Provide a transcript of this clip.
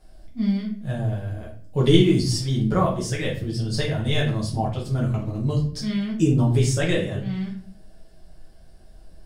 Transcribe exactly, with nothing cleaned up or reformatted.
Mm. Eh, och det är ju svinbra vissa grejer, för som du säger, han är en av de smartaste människorna man har mött mm. inom vissa grejer. Mm.